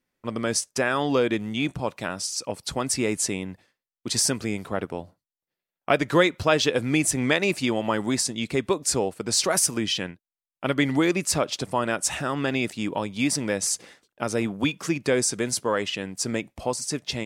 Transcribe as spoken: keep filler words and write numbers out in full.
one of the most downloaded new podcasts of twenty eighteen, which is simply incredible. I had the great pleasure of meeting many of you on my recent U K book tour for The Stress Solution, and I've been really touched to find out how many of you are using this as a weekly dose of inspiration to make positive change